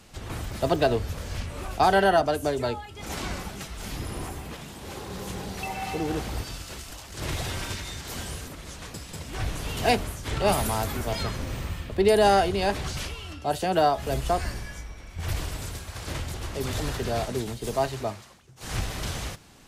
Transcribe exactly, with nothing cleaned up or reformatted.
Dapat gak tuh? Ah, ada, ada, balik, balik, balik. Aduh, aduh. Eh, ya mati pasang. Tapi dia ada ini ya. Harusnya udah flame shot. Eh, bisa masih ada, aduh, masih ada pasif bang.